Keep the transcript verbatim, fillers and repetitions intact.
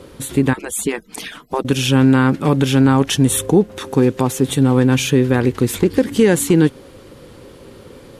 Danas je održana, održan naučni skup koji je posvećen ovoj našoj velikoj slikarki, a sinoć